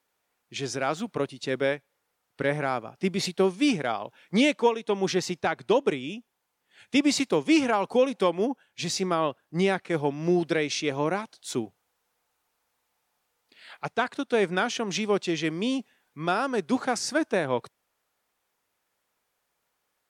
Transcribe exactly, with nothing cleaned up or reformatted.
že zrazu proti tebe prehráva. Ty by si to vyhral. Nie kvôli tomu, že si tak dobrý, ty by si to vyhral kvôli tomu, že si mal nejakého múdrejšieho radcu. A takto to je v našom živote, že my máme Ducha Svätého,